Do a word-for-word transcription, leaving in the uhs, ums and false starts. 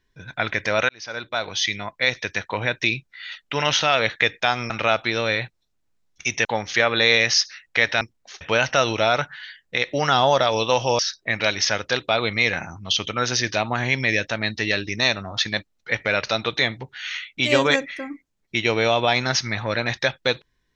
al que te va a realizar el pago, sino este te escoge a ti, tú no sabes qué tan rápido es y qué confiable es, qué tan puede hasta durar eh, una hora o dos horas en realizarte el pago. Y mira, nosotros necesitamos es inmediatamente ya el dinero, ¿no? Sin e- esperar tanto tiempo. Y Sí, yo ve, exacto. y yo veo a Binance mejor en este aspecto